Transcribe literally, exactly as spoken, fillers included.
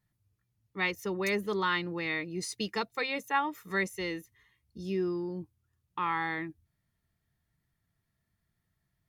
right? So where's the line where you speak up for yourself versus you are